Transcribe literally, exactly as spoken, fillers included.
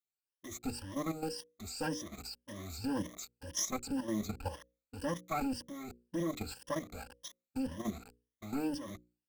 It's this willingness, decisiveness, and resilience that sets Marines apart. Without fighting spirit, we don't just fight battles, we win them. Marines are